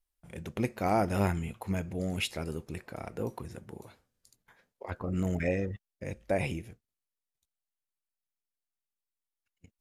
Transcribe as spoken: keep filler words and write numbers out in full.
É duplicada. Ah, meu, como é bom estrada duplicada. Ô, coisa boa. Mas quando não é, é terrível.